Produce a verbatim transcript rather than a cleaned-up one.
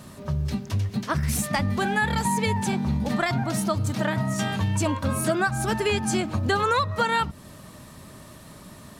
Ах, встать бы на рассвете, убрать бы в стол тетрадь. Тем, кто за нас в ответе, давно пора.